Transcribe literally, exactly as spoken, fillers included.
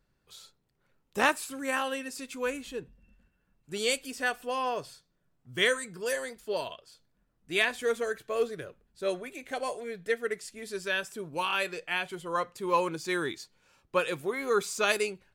That's the reality of the situation. The Yankees have flaws. Very glaring flaws. The Astros are exposing them. So we can come up with different excuses as to why the Astros are up two oh in the series. But if we were citing